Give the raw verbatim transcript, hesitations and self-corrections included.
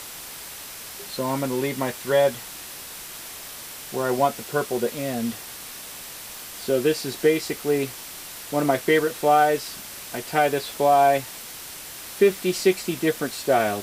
So I'm going to leave my thread where I want the purple to end. So this is basically one of my favorite flies. I tie this fly fifty, sixty different styles.